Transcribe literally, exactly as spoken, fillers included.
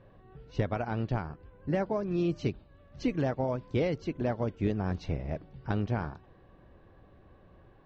เสียบาอังชาแล้วก็ยี่ชิกชิกแล้วก็เจชิกแล้วก็จูนานเฉบอังชา